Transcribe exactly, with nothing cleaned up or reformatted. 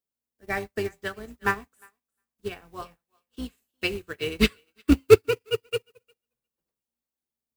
the guy who plays Dylan, Max. Yeah, well, he favorited